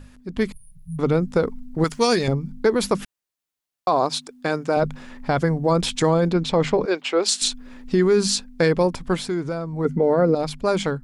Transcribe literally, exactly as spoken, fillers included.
it became evident that with William, it was the first cost, and that having once joined in social interests, he was able to pursue them with more or less pleasure.